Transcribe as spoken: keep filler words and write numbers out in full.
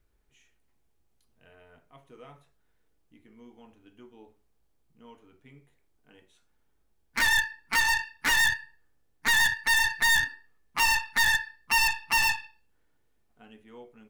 Uh, after that you can move on to the double note of the pink, and it's and if you open and